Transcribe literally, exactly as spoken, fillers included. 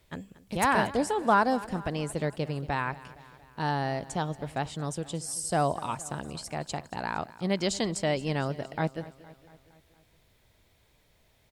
Yeah, good. There's a lot of companies that are giving back uh, to health professionals, which is so awesome. You just got to check that out. In addition to, you know, the, are the